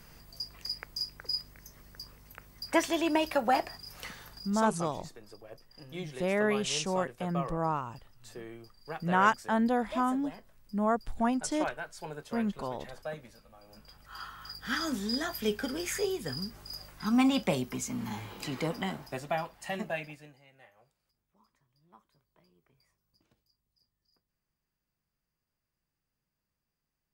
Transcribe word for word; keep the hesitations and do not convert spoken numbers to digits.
Does Lily make a web? Muzzle. Very short and broad. Not underhung nor pointed, That's right. That's one of the wrinkled. Which has babies at the moment. How lovely. Could we see them? How many babies in there? You don't know. There's about ten babies in here now. What a lot of babies.